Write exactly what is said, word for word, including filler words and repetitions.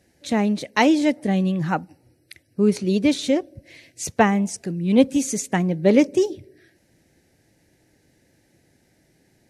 Change Asia Training Hub, whose leadership spans community sustainability,